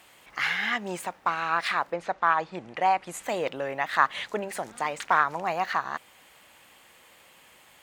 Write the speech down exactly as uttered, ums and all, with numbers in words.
อ่ามีสปาค่ะเป็นสปาหินแร่พิเศษเลยนะคะคุณนิ้งสนใจสปาบ้างไหมอะคะ